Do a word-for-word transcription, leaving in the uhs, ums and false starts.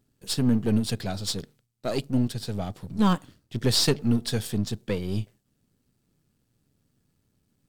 simpelthen bliver nødt til at klare sig selv. Der er ikke nogen til at tage vare på dem. Nej. De bliver selv nødt til at finde tilbage.